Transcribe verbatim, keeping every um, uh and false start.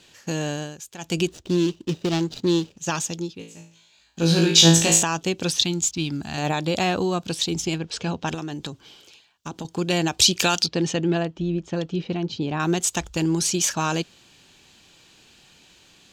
strategických i finančních zásadních věcí rozhodují členské státy prostřednictvím Rady E U a prostřednictvím Evropského parlamentu. A pokud je například ten sedmiletý, víceletý finanční rámec, tak ten musí schválit